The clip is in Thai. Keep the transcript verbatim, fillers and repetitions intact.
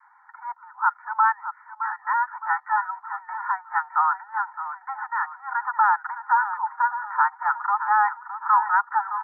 ประเทศมีความเชื่อมั่นเดินหน้าขยายการลงทุนในไทยอย่างต่อเนื่องในขณะที่รัฐบาลเร่งสร้างโครงสร้างพื้นฐานอย่างรอบด้านรองรับการลง